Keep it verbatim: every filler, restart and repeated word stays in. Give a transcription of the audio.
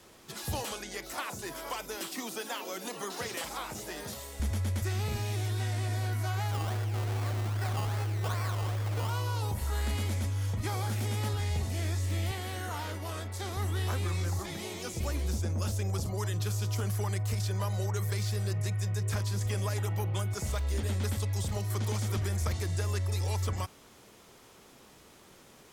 Formerly accosted by the accuser, now a liberated hostage. And lusting was more than just a trend, fornication. My motivation, addicted to touching skin, light up a blunt to suck it in. Mystical smoke for thoughts to bend, psychedelically alter my